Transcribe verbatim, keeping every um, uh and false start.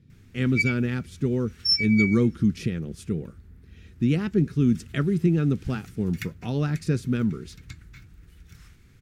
Amazon App Store, and the Roku Channel Store. The app includes everything on the platform for All Access members,